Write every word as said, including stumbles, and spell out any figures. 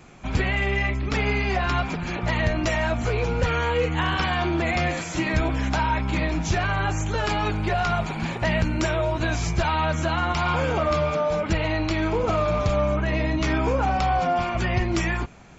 Pick me up, and every night I miss you. I can just look up and know the stars are holding you, holding you, holding you.